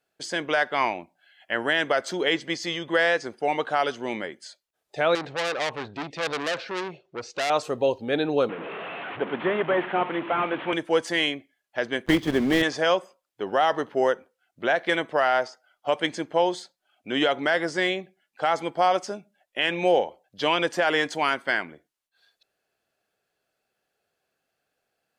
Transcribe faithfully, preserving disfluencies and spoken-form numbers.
percent black owned and ran by two H B C U grads and former college roommates. Talley and Twine offers detail and luxury with styles for both men and women. The Virginia-based company, founded in twenty fourteen, has been featured in Men's Health, The Robb Report, Black Enterprise, Huffington Post, New York Magazine, Cosmopolitan, and more. Join the Talley and Twine family.